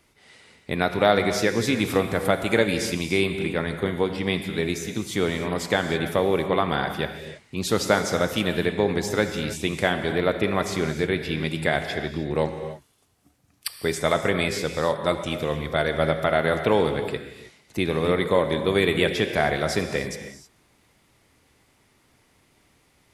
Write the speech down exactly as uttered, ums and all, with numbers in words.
È naturale che sia così di fronte a fatti gravissimi che implicano il coinvolgimento delle istituzioni in uno scambio di favori con la mafia, in sostanza la fine delle bombe stragiste in cambio dell'attenuazione del regime di carcere duro. Questa è la premessa, però dal titolo mi pare vada a parare altrove, perché il titolo, ve lo ricordo, il dovere di accettare la sentenza